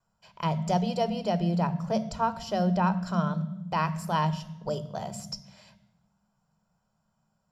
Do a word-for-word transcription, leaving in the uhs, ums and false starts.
at www.clittalkshow.com backslash waitlist.